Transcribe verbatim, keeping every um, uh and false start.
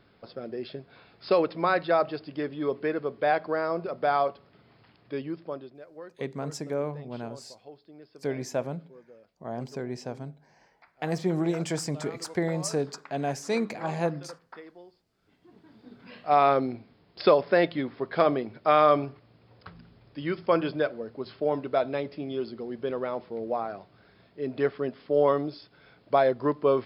Foundation. So it's my job just to give you a bit of a background about the Youth Funders Network. Eight months ago, when I was thirty-seven, or I am thirty-seven, and it's been really interesting to experience it. And I think I had. Um, so thank you for coming. Um, the Youth Funders Network was formed about nineteen years ago. We've been around for a while, in different forms, by a group of